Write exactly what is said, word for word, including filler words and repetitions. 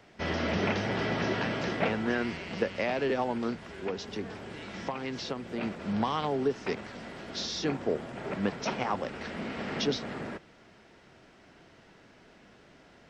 And then the added element was to find something monolithic, simple, metallic, just